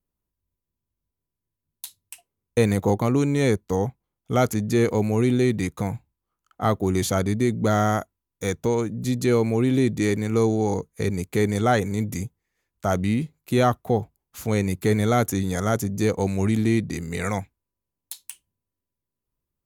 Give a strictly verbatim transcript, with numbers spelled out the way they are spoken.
Ẹnìkọ̀ọ̀kan ló ní ẹ̀tọ́ láti jẹ́ ọmọ orílẹ̀-èdè kan. A kò lè ṣàdédé gba ẹ̀tọ́ jíjẹ́ ọmọ orílẹ̀-èdè ẹni lọ́wọ́ ẹnikẹ́ni láì nídìí, tàbí kí a kọ̀ fún ẹnikẹ́ni láti yàn láti jẹ́ ọmọ orílẹ̀-èdè mìíràn.